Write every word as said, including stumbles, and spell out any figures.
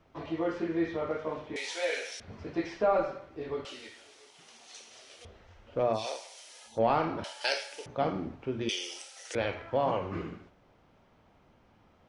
qui veulent s'élever sur la plateforme spirituelle, cette extase évoquée. So, one has to come to the platform